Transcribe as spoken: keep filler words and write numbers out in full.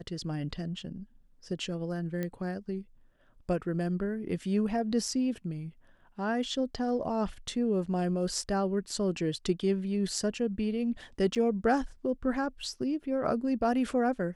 "That is my intention," said Chauvelin very quietly. "But remember, if you have deceived me, I shall tell off two of my most stalwart soldiers to give you such a beating that your breath will perhaps leave your ugly body forever.